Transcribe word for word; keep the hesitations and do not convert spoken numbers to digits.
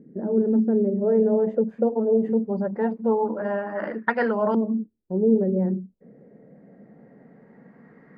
الأول مثلا من الهواية إن هو يشوف شغله ويشوف مذاكرته، آه، الحاجة اللي وراه عموما يعني.